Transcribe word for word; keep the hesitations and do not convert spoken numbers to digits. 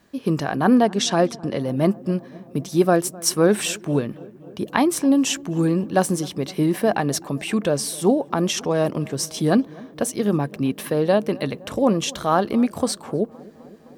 hintereinander geschalteten Elementen mit jeweils zwölf Spulen. Die einzelnen Spulen lassen sich mit Hilfe eines Computers so ansteuern und justieren, dass ihre Magnetfelder den Elektronenstrahl im Mikroskop